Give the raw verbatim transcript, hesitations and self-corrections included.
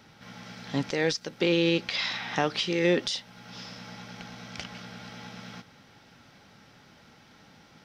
Right there's the beak. How cute.